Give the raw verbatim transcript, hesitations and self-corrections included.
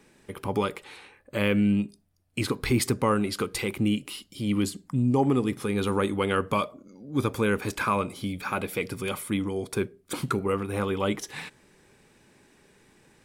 public. Um, he's got pace to burn, he's got technique. He was nominally playing as a right winger, but with a player of his talent, he had effectively a free role to go wherever the hell he liked.